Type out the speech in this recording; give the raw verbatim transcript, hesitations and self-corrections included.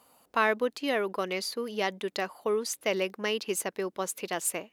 পাৰ্বতী আৰু গণেশো ইয়াত দুটা সৰু ষ্টেলেগমাইট হিচাপে উপস্থিত আছে।